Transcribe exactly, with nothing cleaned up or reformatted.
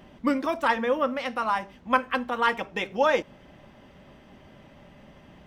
มึงเข้าใจไหมว่ามันไม่อันตรายมันอันตรายกับเด็กเว้ย